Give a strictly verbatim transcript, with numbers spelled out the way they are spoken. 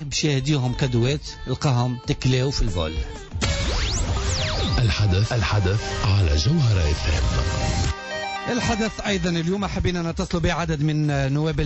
مشي يهديهم كدويت القاهم تكلاو في الفول. الحدث الحدث على جوهرة اف ام. الحدث ايضا اليوم حبينا نتصل بعدد من نواب